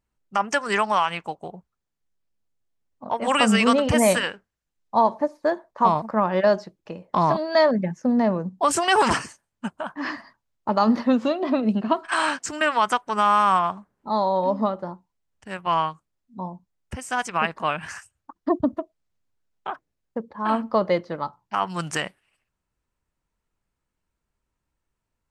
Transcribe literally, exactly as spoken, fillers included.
남대문 이런 건 아닐 거고. 어, 어, 모르겠어. 약간 이거는 문이긴 해. 패스. 어, 패스? 답 어, 그럼 알려줄게. 어. 숭례문이야, 숭례문. 어, 숭례문, 맞- 아, 남대문 숭례문인가? 숭례문 맞았구나. 어, 어, 맞아. 대박. 어, 패스하지 좋다. 말걸. 그 다음 거 내주라. 다음 문제.